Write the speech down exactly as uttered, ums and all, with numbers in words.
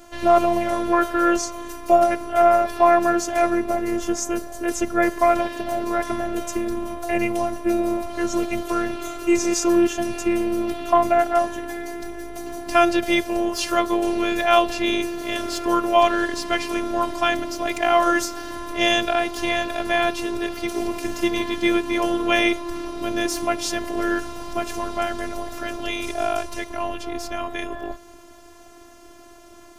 not only our workers, but uh, farmers, everybody. It's just that it's a great product, and I recommend it to anyone who is looking for an easy solution to combat algae. Tons of people struggle with algae in stored water, especially warm climates like ours, and I can't imagine that people will continue to do it the old way when this much simpler, much more environmentally friendly uh, technology is now available.